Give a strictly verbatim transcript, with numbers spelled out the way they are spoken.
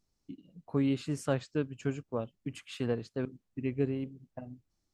koyu yeşil saçlı bir çocuk var. Üç kişiler işte. Biri gri, bir tane.